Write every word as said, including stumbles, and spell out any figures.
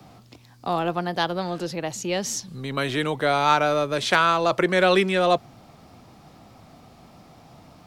Hola, bona tarda, moltes gràcies. M'imagino que ara de deixar la primera línia de la